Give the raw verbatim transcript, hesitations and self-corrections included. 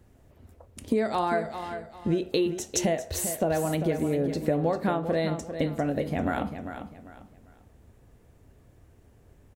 Here are, Here are the eight, the eight tips, tips that I want to give you give to feel more confident, confident in front of the camera. camera.